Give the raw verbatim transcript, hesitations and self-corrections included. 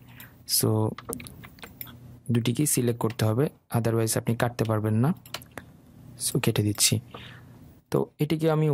So দুটিকেই select করতে হবে, otherwise আপনি কাটতে পারবেন না। সো কেটে দিচ্ছি। তো এটিকে আমি